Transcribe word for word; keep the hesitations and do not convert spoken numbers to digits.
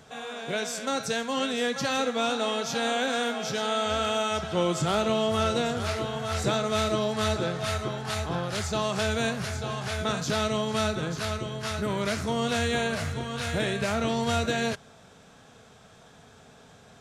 قسمتمون یه کربلا شب کوثر اومده سرور اومده آره صاحب محشر اومده نور خونه حیدر اومده